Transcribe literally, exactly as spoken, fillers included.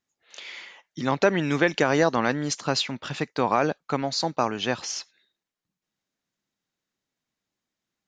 Il entame une nouvelle carrière dans l'administration préfectorale, commençant par le Gers.